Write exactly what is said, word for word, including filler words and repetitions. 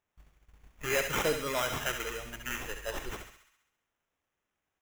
The episode relies heavily on the music as the